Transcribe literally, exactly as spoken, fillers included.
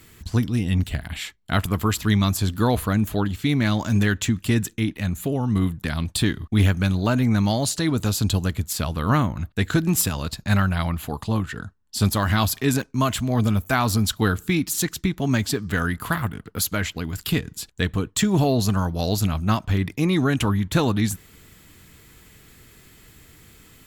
completely in cash. After the first three months, his girlfriend, forty female, and their two kids, eight and four, moved down too. We have been letting them all stay with us until they could sell their own. They couldn't sell it and are now in foreclosure. Since our house isn't much more than a thousand square feet, six people makes it very crowded, especially with kids. They put two holes in our walls and have not paid any rent or utilities.